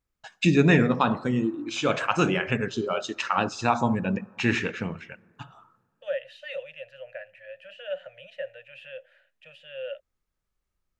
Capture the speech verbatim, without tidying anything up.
具体的内容的话，你可以需要查字典，甚至是要去查其他方面的内知识，是不是？对，是有一点这种感觉，就是很明显的，就是就是。